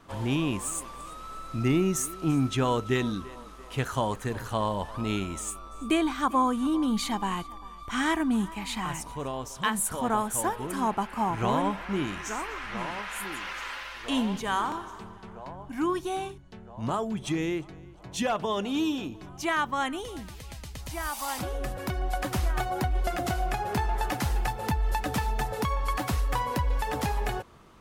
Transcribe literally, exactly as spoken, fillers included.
نیست. نیست اینجا دل که خاطر خواه نیست. دل هوایی می شود، پر می کشد از خراسان, از خراسان تا به کابل. راه نیست. اینجا روی موج جوانی. جوانی جوانی